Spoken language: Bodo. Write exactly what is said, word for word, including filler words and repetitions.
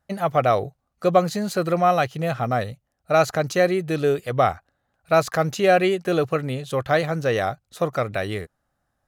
आयेन आफादाव गोबांसिन सोद्रोमा लाखिनो हानाय राजखान्थियारि दोलो एबा राजखान्थियारि दोलोफोरनि जथाय हान्जाया सरकार दायो।